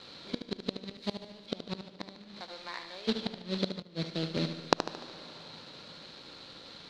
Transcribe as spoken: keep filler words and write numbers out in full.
و به معنای کلمه که من به فکر